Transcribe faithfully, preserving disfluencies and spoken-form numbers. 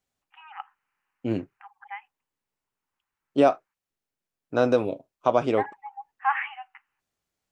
うん。いや、なんでも幅広く。幅広く。